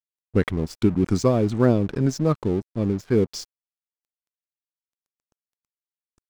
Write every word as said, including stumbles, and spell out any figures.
Quackno stood with his eyes round and his knuckles on his hips.